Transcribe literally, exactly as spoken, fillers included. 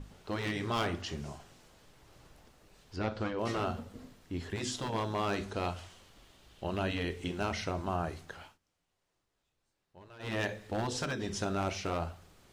to je i majčino. Zato je ona i Hristova majka, ona je i naša majka. Ona je posrednica naša